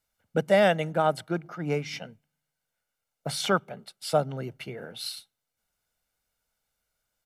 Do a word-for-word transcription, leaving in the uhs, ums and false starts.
But then, in God's good creation, a serpent suddenly appears.